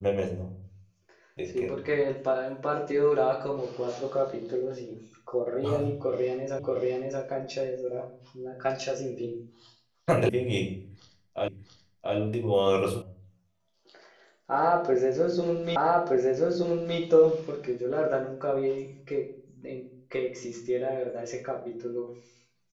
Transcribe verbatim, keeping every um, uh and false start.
memes, ¿no? Es Sí, que porque el pa- un partido duraba como cuatro capítulos y corrían y corrían esa cancha, eso era una cancha sin fin. y al, al último resultado. Ah, pues eso es un mito, ah, pues eso es un mito, porque yo la verdad nunca vi que, en- que existiera de verdad ese capítulo.